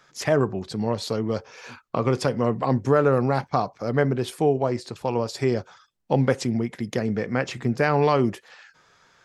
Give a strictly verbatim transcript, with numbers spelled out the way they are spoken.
terrible tomorrow. So uh, I've got to take my umbrella and wrap up. Remember, there's four ways to follow us here on Betting Weekly Game Bet Match. You can download